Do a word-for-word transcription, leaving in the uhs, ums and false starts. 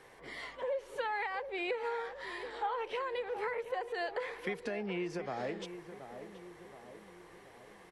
I'm so happy. Oh, I can't even process it. fifteen years of age.